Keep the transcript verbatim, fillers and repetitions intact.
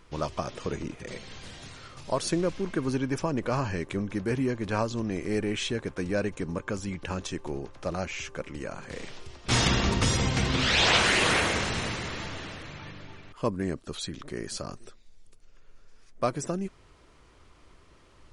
मुलाकात हो रही है। और सिंगापुर के वज़ीर दिफा ने कहा है कि उनकी बहरिया के जहाजों ने एयर एशिया के तैयारे के मरकजी ढांचे को तलाश कर लिया है। खबरें अब तफसील के साथ। पाकिस्तानी